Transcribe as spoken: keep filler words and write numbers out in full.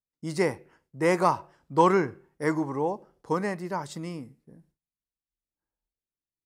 이제 내가 너를 애굽으로 보내리라 하시니